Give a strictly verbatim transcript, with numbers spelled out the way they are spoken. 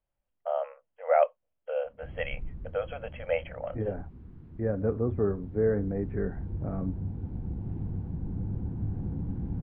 um, throughout the, the city. But those are the two major ones. Yeah, yeah, th those were very major. Um,